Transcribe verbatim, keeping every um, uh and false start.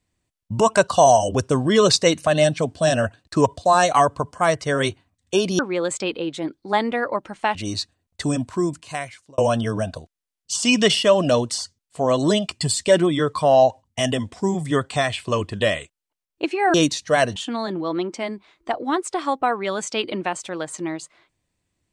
Book a call with the Real Estate Financial Planner to apply our proprietary eighty real estate agent, lender, or professional to improve cash flow on your rental. See the show notes for a link to schedule your call and improve your cash flow today. If you're a professional in Wilmington that wants to help our real estate investor listeners